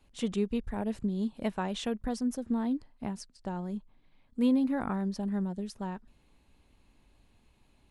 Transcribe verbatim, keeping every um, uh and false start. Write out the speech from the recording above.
"Should you be proud of me if I showed presence of mind?" asked Dolly, leaning her arms on her mother's lap.